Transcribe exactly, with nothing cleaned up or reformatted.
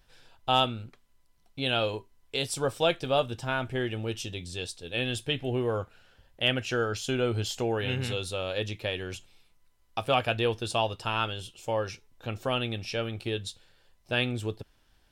um, you know, it's reflective of the time period in which it existed. And as people who are amateur or pseudo-historians, mm-hmm. as uh, educators, I feel like I deal with this all the time as far as confronting and showing kids things with the